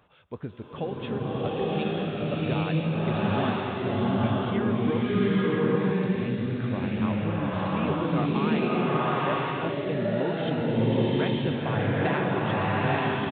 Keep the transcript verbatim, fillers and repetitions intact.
because the culture of the kingdom of God is one where when we hear a brokenness, we cry out. When we see it with our eyes, it sets us in motion to rectify that which is bad.